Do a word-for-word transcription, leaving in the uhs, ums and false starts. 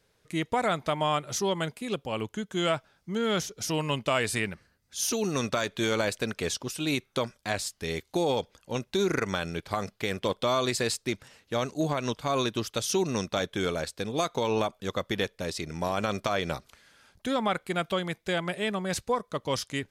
parantamaan Suomen kilpailukykyä myös sunnuntaisin. Sunnuntaityöläisten keskusliitto S T K on tyrmännyt hankkeen totaalisesti ja on uhannut hallitusta sunnuntaityöläisten lakolla, joka pidettäisiin maanantaina. Työmarkkinatoimittajamme Eino Mies Porkkakoski